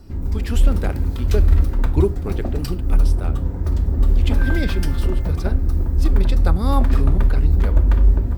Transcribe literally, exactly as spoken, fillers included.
بہٕ چھُس نہٕ ترقی گروپ پروجیکٹن ہُند پرستار۔ یہ چھُ ہمیشہٕ محسوس گژھان زِ مےٚ چھِ تمام کٲم کرٕنۍ پیوان۔